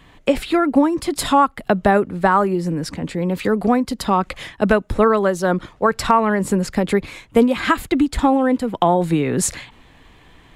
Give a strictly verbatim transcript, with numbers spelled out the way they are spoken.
If you're going to talk about values in this country, and if you're going to talk about pluralism or tolerance in this country, then you have to be tolerant of all views.